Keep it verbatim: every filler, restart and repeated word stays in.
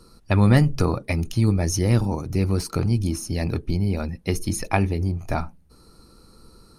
La momento, en kiu Maziero devos konigi sian opinion, estis alveninta.